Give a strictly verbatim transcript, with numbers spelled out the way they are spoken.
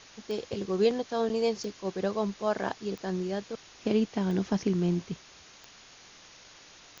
El gobierno estadounidense cooperó con Porras y el candidato socialista ganó fácilmente.